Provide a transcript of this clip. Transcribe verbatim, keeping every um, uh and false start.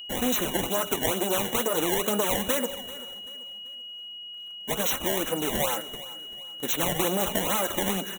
This is not Gandhi wanted or Vivekananda wanted. Let us pour it from the heart. It's not the enough heart, meaning